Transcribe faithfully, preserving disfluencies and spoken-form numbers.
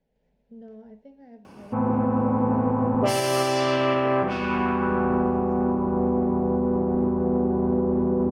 No, I think I have heard.